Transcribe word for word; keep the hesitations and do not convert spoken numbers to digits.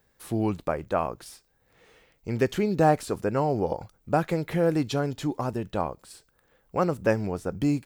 fooled by dogs. In the twin decks of the Narwhal, Buck and Curly joined two other dogs. One of them was a big,